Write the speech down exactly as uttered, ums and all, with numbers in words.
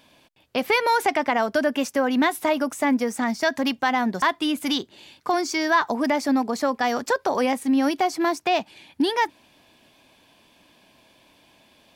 エフエム 大阪からお届けしております西国三十三所トリップアラウンドさんじゅうさん。今週はお札書のご紹介をちょっとお休みをいたしまして、にがつ